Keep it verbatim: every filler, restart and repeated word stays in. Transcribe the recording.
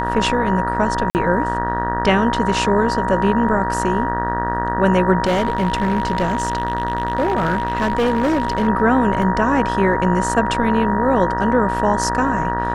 fissure in the crust of the earth, down to the shores of the Liedenbrock Sea, when they were dead and turning to dust? Or had they lived and grown and died here in this subterranean world under a false sky,